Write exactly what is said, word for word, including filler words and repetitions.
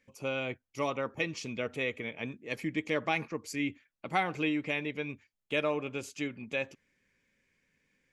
to draw their pension, they're taking it. And if you declare bankruptcy, apparently you can't even get out of the student debt